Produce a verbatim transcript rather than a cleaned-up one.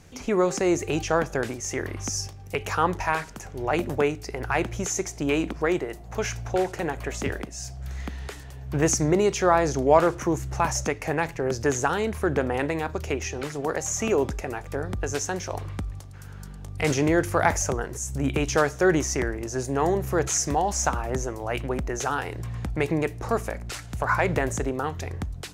Hirosei's H R thirty series, a compact, lightweight, and I P sixty-eight rated push-pull connector series. This miniaturized waterproof plastic connector is designed for demanding applications where a sealed connector is essential. Engineered for excellence, the H R thirty series is known for its small size and lightweight design, making it perfect for high-density mounting.